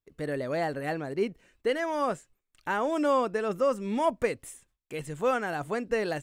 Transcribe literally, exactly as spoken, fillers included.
pero le voy al Real Madrid. Tenemos a uno de los dos Muppets que se fueron a la fuente de la